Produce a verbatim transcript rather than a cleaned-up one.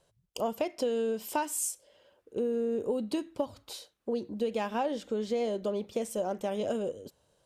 en fait, euh, face euh, aux deux portes, oui, de garage que j'ai dans mes pièces intérieures, euh,